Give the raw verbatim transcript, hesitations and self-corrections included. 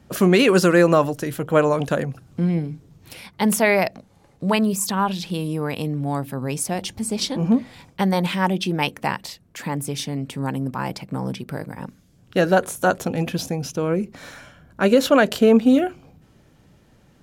for me, it was a real novelty for quite a long time. Mm. And so when you started here, you were in more of a research position. Mm-hmm. And then how did you make that transition to running the biotechnology program? Yeah, that's that's an interesting story. I guess when I came here,